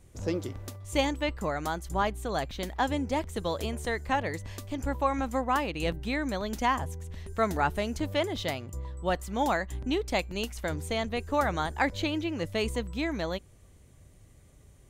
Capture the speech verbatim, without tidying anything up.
thinking. Sandvik Coromont's wide selection of indexable insert cutters can perform a variety of gear milling tasks, from roughing to finishing. What's more, new techniques from Sandvik Coromont are changing the face of gear milling.